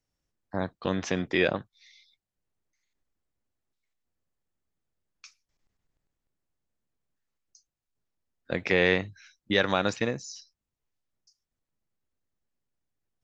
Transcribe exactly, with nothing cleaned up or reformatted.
Ah, consentida. Ok. ¿Y hermanos tienes?